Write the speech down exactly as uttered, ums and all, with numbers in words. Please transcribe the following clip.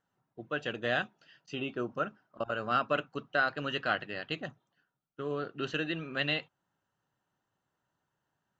ऊपर चढ़ गया सीढ़ी के ऊपर, और वहां पर कुत्ता आके मुझे काट गया, ठीक है। तो दूसरे दिन मैंने